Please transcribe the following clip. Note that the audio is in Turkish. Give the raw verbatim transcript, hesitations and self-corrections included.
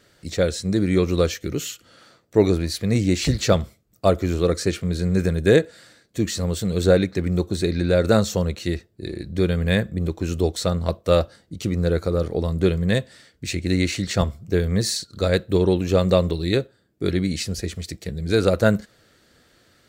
içerisinde bir yolculuğa çıkıyoruz. Programın ismini Yeşilçam arkeoloji olarak seçmemizin nedeni de Türk sinemasının özellikle bin dokuz yüz ellilerden sonraki dönemine, bin dokuz yüz doksan hatta iki binlere kadar olan dönemine bir şekilde Yeşilçam dememiz gayet doğru olacağından dolayı böyle bir isim seçmiştik kendimize. Zaten